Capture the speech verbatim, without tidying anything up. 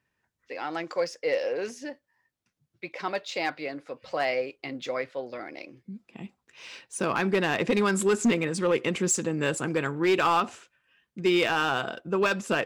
The online course is Become a Champion for Play and Joyful Learning. Okay. So I'm going to, if anyone's listening and is really interested in this, I'm going to read off the uh, the website